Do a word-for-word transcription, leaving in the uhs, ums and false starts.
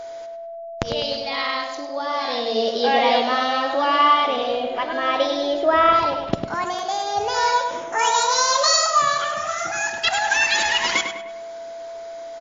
Sheila Suare, Ibrahima Suare, Fatmari Suare.